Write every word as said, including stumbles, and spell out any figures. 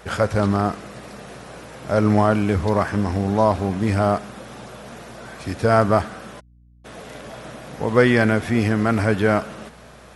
ختم المؤلف رحمه الله بها كتابه وبين فيه منهج